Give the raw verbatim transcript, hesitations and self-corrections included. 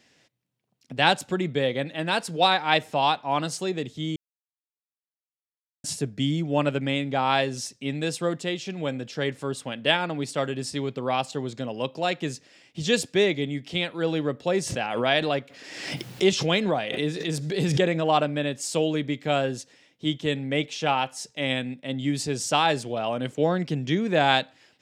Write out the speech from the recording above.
That's pretty big. And, and that's why I thought, honestly, that he to be one of the main guys in this rotation when the trade first went down and we started to see what the roster was going to look like. Is he's just big and you can't really replace that, right? Like Ish Wainwright is, is, is getting a lot of minutes solely because he can make shots and, and use his size well. And if Warren can do that,